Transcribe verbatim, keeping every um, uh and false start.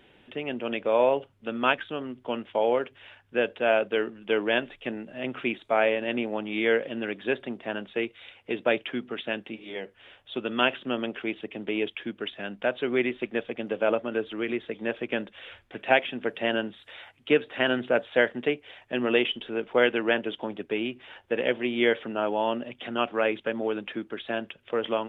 In Donegal, the maximum going forward that uh, their their rent can increase by in any one year in their existing tenancy is by two percent a year. So the maximum increase it can be is two percent. That's a really significant development. It's a really significant protection for tenants. It gives tenants that certainty in relation to the, where the rent is going to be, that every year from now on it cannot rise by more than two percent for as long